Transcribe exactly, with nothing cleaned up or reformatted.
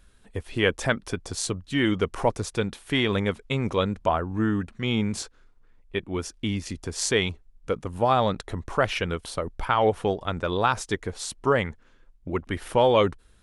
If he attempted to subdue the Protestant feeling of England by rude means, it was easy to see that the violent compression of so powerful and elastic a spring would be followed